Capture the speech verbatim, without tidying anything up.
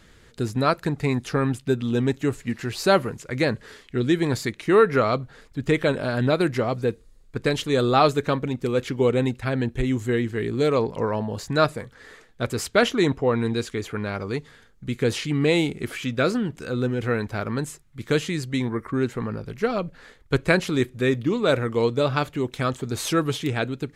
does not contain terms that limit your future severance. Again, you're leaving a secure job to take an, another job that potentially allows the company to let you go at any time and pay you very, very little or almost nothing. That's especially important in this case for Natalie, because she may, if she doesn't limit her entitlements, because she's being recruited from another job, potentially if they do let her go, they'll have to account for the service she had with the